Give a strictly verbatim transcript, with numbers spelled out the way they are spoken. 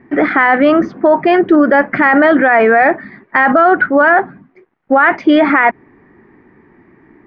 having spoken to the camel driver about what, what he had